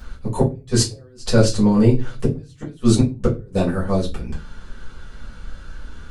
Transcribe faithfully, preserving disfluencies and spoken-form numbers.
According to Sarah's testimony, the mistress was no better than her husband.